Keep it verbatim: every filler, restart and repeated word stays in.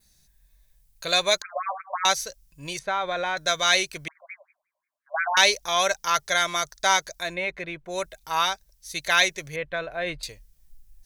क्लबक आसपास निशाँवला दबाइक बिक्री, लड़ाइ आओर आक्रामकताक अनेक रिपोट आ सिकाइति भेटल अछि।